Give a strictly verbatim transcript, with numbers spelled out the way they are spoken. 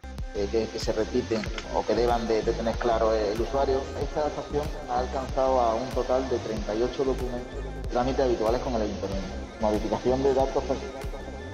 eh, que, que se repiten o que deban de, de tener claro el usuario. Esta adaptación ha alcanzado a un total de treinta y ocho documentos, trámites habituales con el Ayuntamiento. Modificación de datos personales.